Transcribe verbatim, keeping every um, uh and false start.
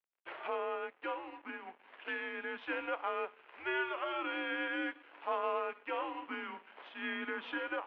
ها قلبي وشيل شلعه من العريق، ها قلبي وشيل شلعه